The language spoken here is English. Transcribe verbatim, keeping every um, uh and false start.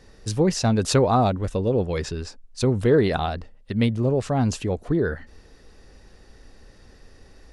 His voice sounded so odd with the little voices, so very odd, it made little Franz feel queer.